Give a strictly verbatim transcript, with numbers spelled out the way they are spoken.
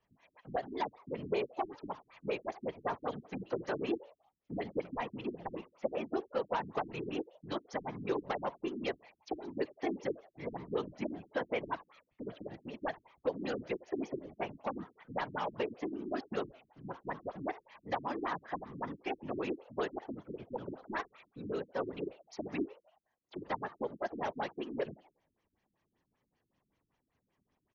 vẫn là vấn đề quan trọng để phát hiện giao thông phi công cho biết. Lần triển khai quy định này sẽ giúp cơ quan quản lý rút ra nhiều bài học kinh nghiệm trong việc xây dựng làm đường chính cho xe đạp, tiêu chuẩn kỹ thuật cũng như việc xây dựng cảnh quan đảm bảo vệ sinh môi trường. Và quan trọng nhất đó là khả năng kết nối với các phương tiện công cộng khác như tàu điện, xe buýt. Chúng ta cũng có thể hỏi kinh nghiệm